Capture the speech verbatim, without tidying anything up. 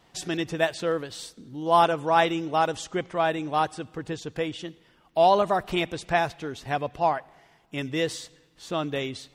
into that service. A lot of writing, a lot of script writing, lots of participation. All of our campus pastors have a part in this Sunday's